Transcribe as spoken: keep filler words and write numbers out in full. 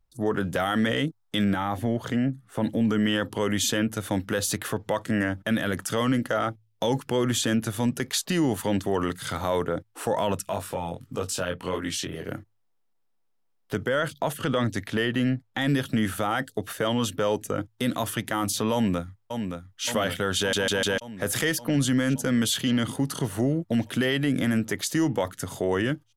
worden daarmee, in navolging van onder meer producenten van plastic verpakkingen en elektronica, ook producenten van textiel verantwoordelijk gehouden voor al het afval dat zij produceren. De berg afgedankte kleding eindigt nu vaak op vuilnisbelten in Afrikaanse landen. Schweigler zegt, het geeft consumenten misschien een goed gevoel om kleding in een textielbak te gooien,